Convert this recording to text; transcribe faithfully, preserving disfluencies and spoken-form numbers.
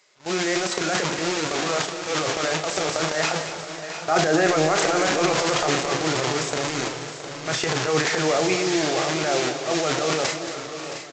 بقول ليه الناس كلها كانت بتقول ليفربول عشان دوري الابطال، يعني اصلا لو سالت اي حد بعد اداء المجموعات كان انا اقول له اتفرج على ليفربول. ليفربول السنه دي ماشيه في الدوري حلو قوي وعامله اول دوري